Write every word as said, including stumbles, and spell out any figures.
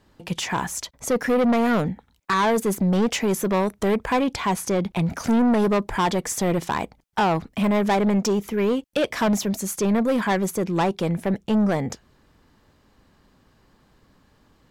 I could trust, so I created my own. Ours is made traceable, third-party tested, and clean label project certified. Oh, and our vitamin D three, it comes from sustainably harvested lichen from England.